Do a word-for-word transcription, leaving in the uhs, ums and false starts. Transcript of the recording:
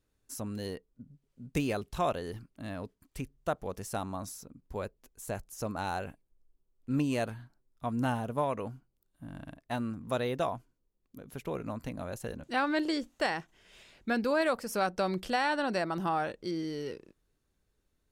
som ni deltar i och tittar på tillsammans på ett sätt som är mer av närvaro eh, än vad det är idag. Förstår du någonting av vad jag säger nu? Ja, men lite. Men då är det också så att de kläderna och det man har i